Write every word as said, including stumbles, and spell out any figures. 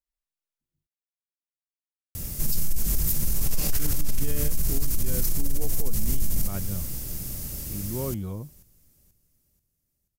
Jẹ́ oúnjẹ tó wọ́pọ̀ ní Ìbàdàn, ìlú Ọ̀yọ́.